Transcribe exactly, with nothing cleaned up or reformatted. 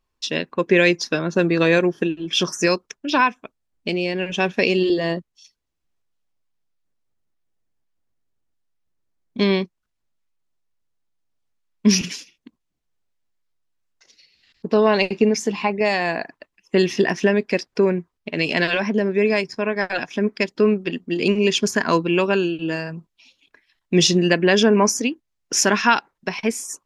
كوبي رايتس، فمثلا بيغيروا في الشخصيات، مش عارفة. يعني انا مش عارفة ايه ال مم. وطبعا اكيد نفس الحاجة في ال- في الافلام الكرتون. يعني انا الواحد لما بيرجع يتفرج على افلام الكرتون بال- بالانجلش مثلا او باللغة ال- مش الدبلجة المصري، الصراحة بحس